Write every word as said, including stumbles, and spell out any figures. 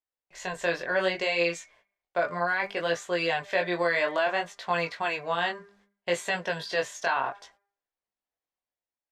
since those early days, but miraculously on February eleventh, twenty twenty-one, his symptoms just stopped.